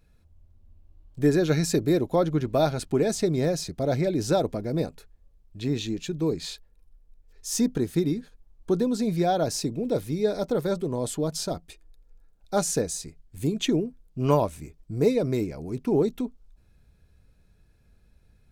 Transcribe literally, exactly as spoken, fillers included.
Deseja receber o código de barras por S M S para realizar o pagamento? Digite dois. Se preferir, podemos enviar a segunda via através do nosso WhatsApp. Acesse vinte e um, nove, seis seis oito oito